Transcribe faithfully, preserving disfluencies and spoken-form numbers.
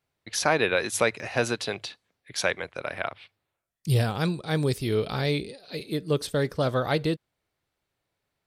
excited. It's like a hesitant excitement that I have. Yeah, I'm I'm with you. I, I it looks very clever. I did